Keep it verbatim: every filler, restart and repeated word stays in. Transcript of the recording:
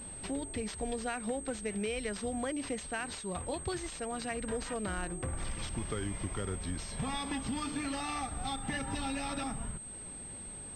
fúteis como usar roupas vermelhas ou manifestar sua oposição a Jair Bolsonaro. Escuta aí o que o cara disse. Vamos fuzilar a petralhada!